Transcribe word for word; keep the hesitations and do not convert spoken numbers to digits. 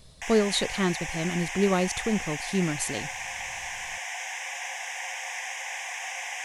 Hoyle shook hands with him and his blue eyes twinkled humorously.